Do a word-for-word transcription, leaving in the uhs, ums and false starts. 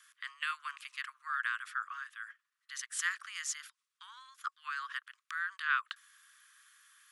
and no one can get a word out of her either. It is exactly as if all the oil had been burned out.